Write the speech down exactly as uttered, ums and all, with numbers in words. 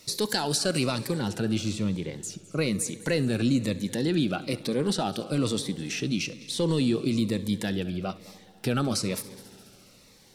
questo caos arriva anche un'altra decisione di Renzi. Renzi prende il leader di Italia Viva, Ettore Rosato, e lo sostituisce. Dice: sono io il leader di Italia Viva, che è una mossa che